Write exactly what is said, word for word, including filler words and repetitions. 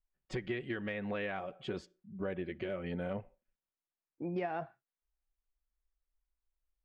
to get your main layout just ready to go, you know? Yeah.